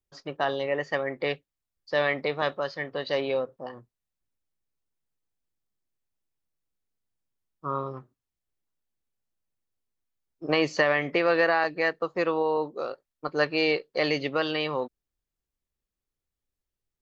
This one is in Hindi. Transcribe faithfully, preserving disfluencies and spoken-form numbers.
निकालने के लिए सेवेंटी सेवेंटी फाइव परसेंट तो चाहिए होता है। हाँ, नहीं सेवेंटी वगैरह आ गया तो फिर वो अ, मतलब कि एलिजिबल नहीं होगा।